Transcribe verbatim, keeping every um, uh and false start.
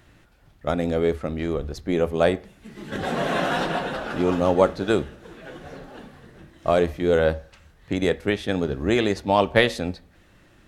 running away from you at the speed of light, you'll know what to do. Or if you're a pediatrician with a really small patient,